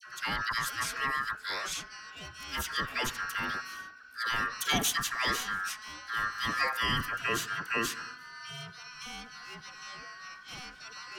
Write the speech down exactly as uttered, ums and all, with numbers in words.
Time is the fuel of the cross. If you get lost in total, you know, tough situations, you know, you're not going to person to person.